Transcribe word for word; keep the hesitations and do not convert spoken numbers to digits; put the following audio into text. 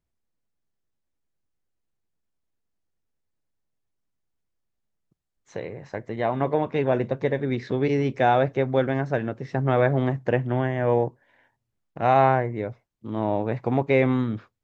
Sí, exacto. Ya uno como que igualito quiere vivir su vida y cada vez que vuelven a salir noticias nuevas es un estrés nuevo. Ay, Dios. No, es como que mm,